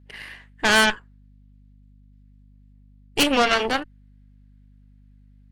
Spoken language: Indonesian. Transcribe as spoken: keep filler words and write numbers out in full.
Ah, ih mau nonton